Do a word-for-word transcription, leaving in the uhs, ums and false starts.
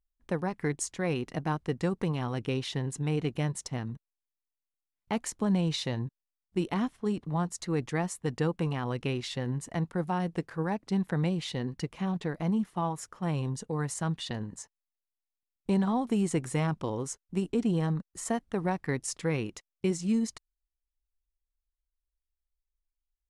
the record straight about the doping allegations made against him. Explanation: the athlete wants to address the doping allegations and provide the correct information to counter any false claims or assumptions. In all these examples, the idiom, "set the record straight," is used